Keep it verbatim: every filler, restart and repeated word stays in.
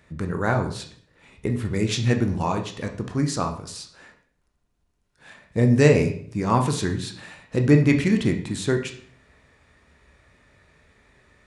been aroused. Information had been lodged at the police office. And they, the officers, had been deputed to search